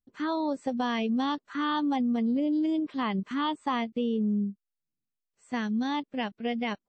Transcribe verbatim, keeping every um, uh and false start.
ผ้าโอสบายมากผ้ามันมันลื่นๆคลานผ้าซาตินสามารถปรับระดับ